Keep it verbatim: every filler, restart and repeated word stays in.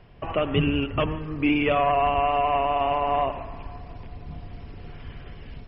الأنبياء